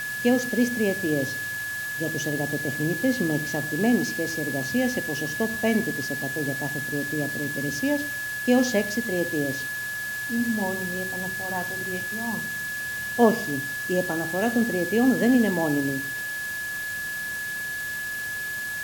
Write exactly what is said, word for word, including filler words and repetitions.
και ως τρεις τριετιές. Για τους εργατοτεχνίτες με εξαρτημένη σχέση εργασίας σε ποσοστό πέντε τοις εκατό για κάθε τριετία προϋπηρεσίας και ως έξι τριετιές. Είναι μόνιμη η επαναφορά των τριετιών? Όχι, η επαναφορά των τριετιών δεν είναι μόνιμη.